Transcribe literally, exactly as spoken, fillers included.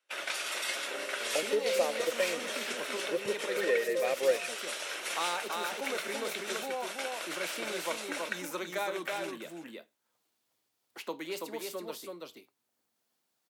Until the top of the painting, this will create a vibration. А эти насекомые приносят тепло, и в растении во рту изрыгают вулья, чтобы есть его в сезон дождей.